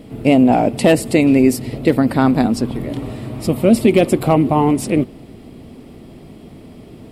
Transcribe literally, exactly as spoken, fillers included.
in uh, testing these different compounds that you get? So first we get the compounds in